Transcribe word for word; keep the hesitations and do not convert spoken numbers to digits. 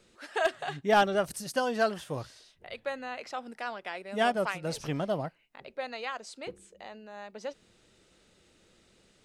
Ja, nou, stel jezelf eens voor. Ja, ik, ben, uh, ik zal van de camera kijken. Dat ja, dat, dat is prima, dat mag. Ja, ik ben uh, Jade Smit en uh, ik ben zes...